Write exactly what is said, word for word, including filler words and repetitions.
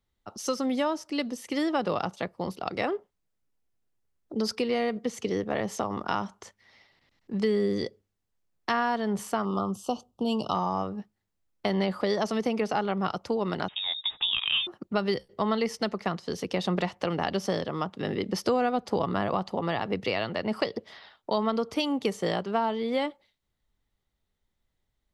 Så som jag skulle beskriva då attraktionslagen, då skulle jag beskriva det som att vi är en sammansättning av energi. Alltså om vi tänker oss alla de här atomerna. Vad vi, om man lyssnar på kvantfysiker som berättar om det här, då säger de att vi består av atomer och atomer är vibrerande energi. Och om man då tänker sig att varje